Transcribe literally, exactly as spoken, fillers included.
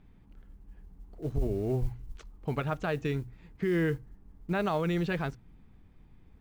โอ้โหผมประทับใจจริงคือแน่นอนวันนี้ไม่ใช่ครั้ง